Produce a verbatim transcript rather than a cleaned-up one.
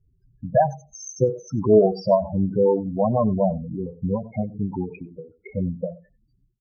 Best sets goal so I can go one-on-one with Northampton goalkeeper Ken Beck.